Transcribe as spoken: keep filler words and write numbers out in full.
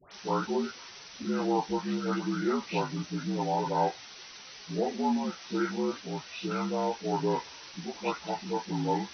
frankly, you know, we're looking at every year, so I've been thinking a lot about what were my favorite or standout or the book I talked about the most